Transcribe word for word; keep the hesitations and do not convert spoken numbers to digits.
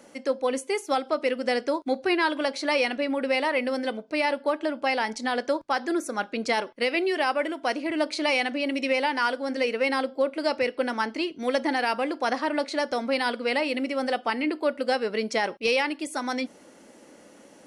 తో పోలిస్తే స్వల్ప పెరుగుదలతో ముప్పై నాలుగు లక్షల ఎనభై మూడు వేల రెండు వందల ముప్పై ఆరు కోట్ల రూపాయల అంచనాలతో పద్దును సమర్పించారు. రెవెన్యూ రాబడులు పదిహేడు లక్షల ఎనభై ఎనిమిది వేల నాలుగు వందల ఇరవై నాలుగు కోట్లుగా పేర్కొన్న మంత్రి మూలధన రాబడులు పదహారు లక్షల తొంభై నాలుగు వేల ఎనిమిది వందల పన్నెండు కోట్లుగా వివరించారు. వ్యయానికి సంబంధించి